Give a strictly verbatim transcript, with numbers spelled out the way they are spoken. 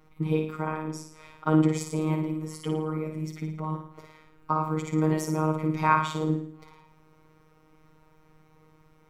in hate crimes, understanding the story of these people offers tremendous amount of compassion